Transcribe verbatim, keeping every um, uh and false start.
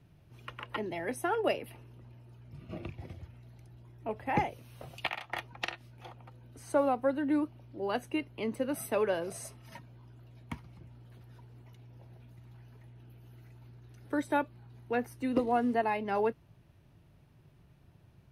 And there's Soundwave. Okay. So without further ado, let's get into the sodas. First up, let's do the one that I know with